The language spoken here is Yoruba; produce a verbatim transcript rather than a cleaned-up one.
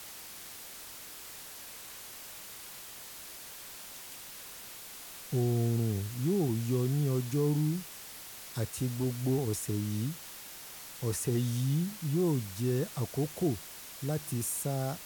Oòrùn yóò yọ ní Ọjọ́rú àti gbogbo ọ̀sẹ̀ yìí. Ọ̀sẹ̀ yìí yóò jẹ́ àkókò láti sá